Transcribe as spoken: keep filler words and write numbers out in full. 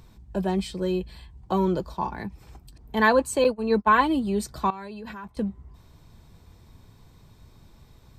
eventually own the car. And I would say when you're buying a used car, you have to